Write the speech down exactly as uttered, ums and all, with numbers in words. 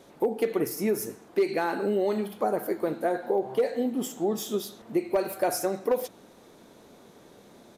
ou que precisa pegar um ônibus para frequentar qualquer um dos cursos de qualificação profissional.